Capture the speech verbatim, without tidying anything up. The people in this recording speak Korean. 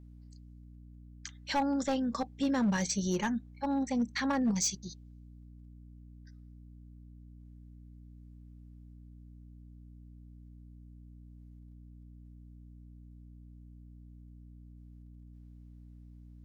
평생 커피만 마시기랑 평생 차만 마시기.